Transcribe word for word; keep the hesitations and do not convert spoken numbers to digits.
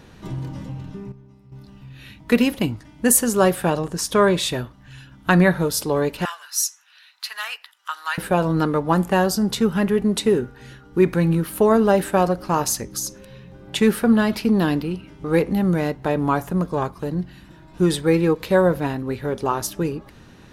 Good evening. This is Life Rattle, the story show. I'm your host, Lori Callis. Tonight, on Life Rattle number one thousand two hundred two, we bring you four Life Rattle classics. Two from nineteen ninety, written and read by Martha McLaughlin, whose Radio Caravan we heard last week.